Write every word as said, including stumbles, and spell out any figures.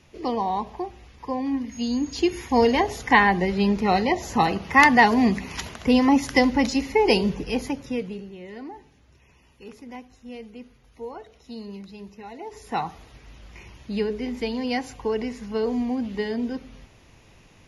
Bloco com vinte folhas cada, gente, olha só. E cada um tem uma estampa diferente. Esse aqui é de lhama, esse daqui é de porquinho, gente, olha só. E o desenho e as cores vão mudando